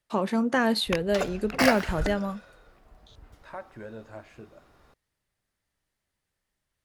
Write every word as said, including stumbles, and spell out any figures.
考上大学的一个必要条件吗？他觉得他是的。